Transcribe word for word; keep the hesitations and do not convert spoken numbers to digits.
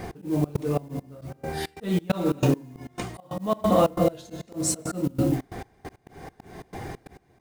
Normalde devamında. Ey yavrucuğum, ahmakla arkadaşlıktan sakın.